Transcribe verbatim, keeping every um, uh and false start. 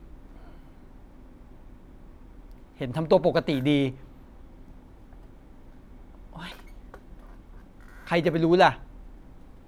เห็นทำตัวปกติดีใครจะไปรู้ล่ะ